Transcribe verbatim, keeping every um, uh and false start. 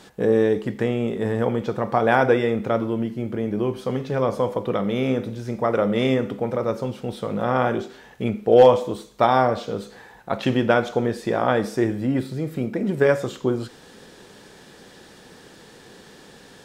é, que tem é, realmente atrapalhado aí a entrada do microempreendedor, principalmente em relação ao faturamento, desenquadramento, contratação de funcionários, impostos, taxas, atividades comerciais, serviços, enfim, tem diversas coisas